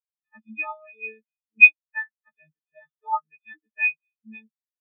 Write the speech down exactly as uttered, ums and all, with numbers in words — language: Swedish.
att jag är nästan att jag inte förstår det kan inte säga men